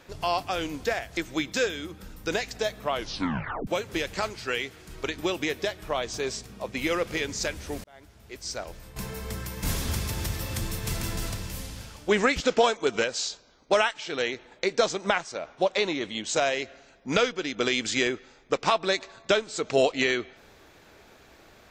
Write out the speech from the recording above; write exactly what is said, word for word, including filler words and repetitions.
our own debt. If we do, the next debt crisis won't be a country, but it will be a debt crisis of the European Central Bank itself. We've reached a point with this where actually it doesn't matter what any of you say. Nobody believes you. The public don't support you.